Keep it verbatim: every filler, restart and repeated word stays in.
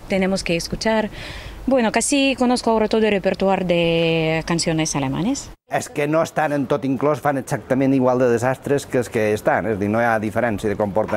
tenemos que escuchar. Bueno, casi conozco ahora todo el repertorio de canciones alemanes. És que no estan en tot inclòs, fan exactament igual de desastres que els que estan, és a dir, no hi ha diferència de comportament.